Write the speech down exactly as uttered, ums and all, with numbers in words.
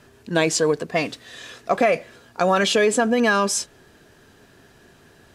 nicer with the paint. Okay, I want to show you something else.